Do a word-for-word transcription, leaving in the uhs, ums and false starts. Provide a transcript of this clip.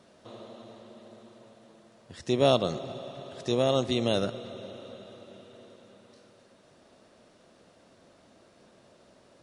اختبارا اختبارا في ماذا؟